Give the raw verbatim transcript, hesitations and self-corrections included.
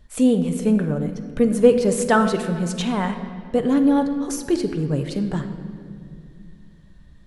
Seeing his finger on it, Prince Victor started from his chair, but Lanyard hospitably waved him back.